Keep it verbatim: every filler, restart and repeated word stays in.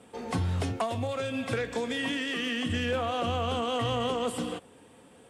Amor entre comillas.